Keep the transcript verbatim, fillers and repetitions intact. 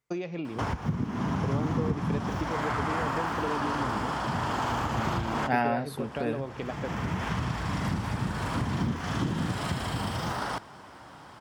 día es el límite, probando diferentes tipos de comidas dentro del mismo mundo. Y te Ah, vas encontrando súper. con que las personas